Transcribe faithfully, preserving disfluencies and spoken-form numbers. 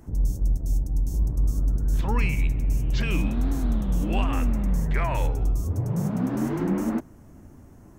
Three, two, one, go!